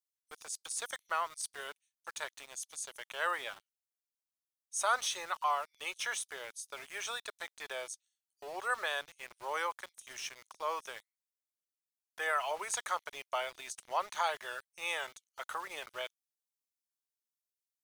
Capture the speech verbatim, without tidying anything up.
with a specific mountain spirit protecting a specific area. Sanshin are nature spirits that are usually depicted as older men in royal Confucian clothing. They are always accompanied by at least one tiger and a Korean red.